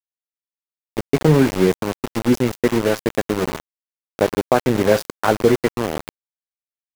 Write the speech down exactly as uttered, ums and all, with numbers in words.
Le tecnologie sono suddivise in sei diverse categorie, raggruppate in diversi alberi tecnologici.